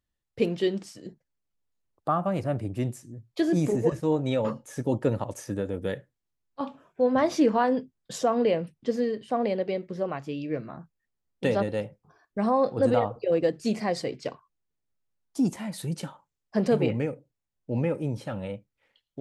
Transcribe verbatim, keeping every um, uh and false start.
平均值。八方也算平均值，就是意思是说你有吃过更好吃的，对不对？哦，我蛮喜欢双连，就是双连那边不是有马偕医院吗？对对对。然后那边有一个荠菜水饺。荠菜水饺很特别，我没有我没有印象哎。